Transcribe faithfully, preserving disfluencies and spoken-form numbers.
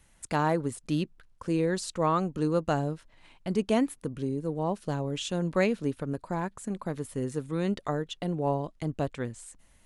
Sky was deep, clear, strong blue above, and against the blue the wallflowers shone bravely from the cracks and crevices of ruined arch and wall and buttress.